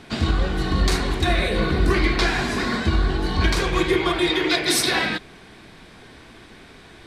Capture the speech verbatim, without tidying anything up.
Hey, bring it back. The double your money to make a stack.